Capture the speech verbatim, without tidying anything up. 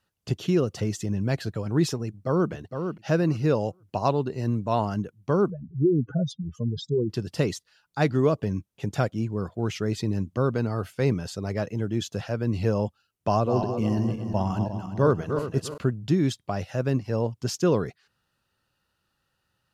tequila tasting in Mexico, and recently bourbon. Bourbon. Heaven Hill bottled in bond bourbon really impressed me from the story to the taste. I grew up in Kentucky where horse racing and bourbon are famous, and I got introduced to Heaven Hill bottled oh, in oh, bond oh, bourbon. bourbon. It's produced by Heaven Hill Distillery.